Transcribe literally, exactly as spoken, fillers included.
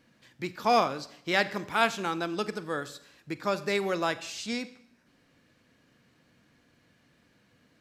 Because he had compassion on them, look at the verse, because they were like sheep